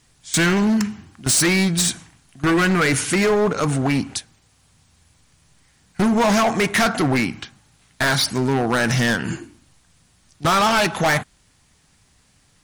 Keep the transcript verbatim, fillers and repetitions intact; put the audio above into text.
Soon the seeds grew into a field of wheat. "Who will help me cut the wheat?" asked the little red hen. "Not I," quacked